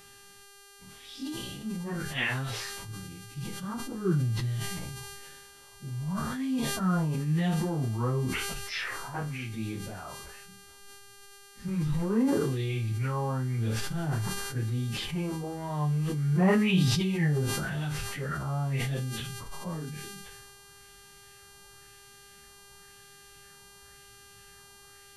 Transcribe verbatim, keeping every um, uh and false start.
He would ask me the other day why I never wrote a tragedy about him, completely ignoring the fact that he came along many years after I had departed.